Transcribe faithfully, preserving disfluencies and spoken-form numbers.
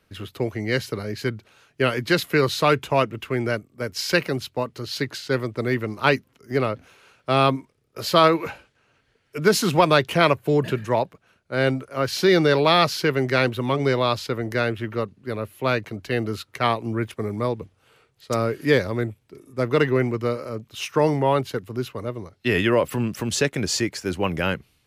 He was talking yesterday. He said, you know, it just feels so tight between that, that second spot to sixth, seventh, and even eighth, you know. Um, so this is one they can't afford to drop. And I see in their last seven games, among their last seven games, you've got, you know, flag contenders, Carlton, Richmond and Melbourne. So, yeah, I mean, they've got to go in with a, a strong mindset for this one, haven't they? Yeah, you're right. From from second to sixth, there's one game.